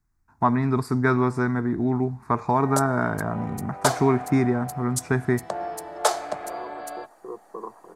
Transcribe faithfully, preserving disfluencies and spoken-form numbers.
وعاملين دراسة جدوى زي ما بيقولوا. فالحوار ده يعني محتاج شغل كتير يعني، ولا انت شايف ايه؟